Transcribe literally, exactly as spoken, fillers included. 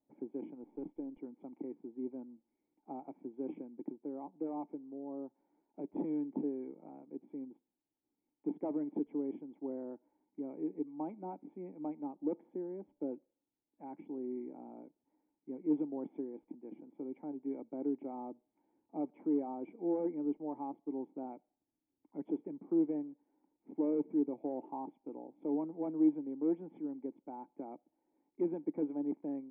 physician assistant, or in some cases even uh, a physician, because they're they're often more attuned to, um, it seems, discovering situations where, you know, it, it might not seem, it might not look serious, but actually, uh, you know, is a more serious condition. So they're trying to do a better job of triage. Or, you know, there's more hospitals that are just improving flow through the whole hospital. So one one reason the emergency room gets backed up isn't because of anything